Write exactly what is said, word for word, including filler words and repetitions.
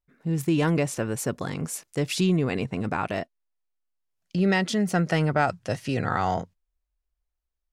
who's the youngest of the siblings, if she knew anything about it. You mentioned something about the funeral.